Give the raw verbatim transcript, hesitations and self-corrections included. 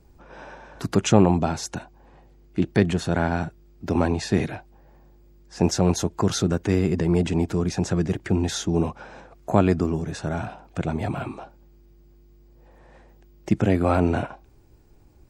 Tutto ciò non basta. Il peggio sarà domani sera. Senza un soccorso da te e dai miei genitori, senza veder più nessuno, quale dolore sarà per la mia mamma. Ti prego, Anna,